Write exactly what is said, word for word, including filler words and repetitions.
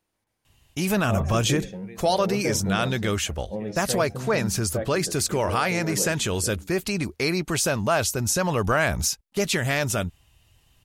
Even on a budget, quality is non-negotiable. That's why Quince is the place to score high-end essentials at fifty to eighty percent less than similar brands. Get your hands on